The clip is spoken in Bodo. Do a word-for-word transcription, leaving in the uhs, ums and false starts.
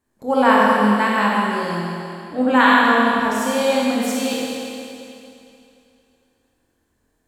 गला होनो नाङा बुङो, अब्ला आं गावनि फारसे मोनसे